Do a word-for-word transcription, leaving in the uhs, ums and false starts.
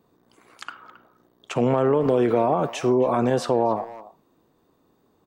정말로 너희가 주 안에서와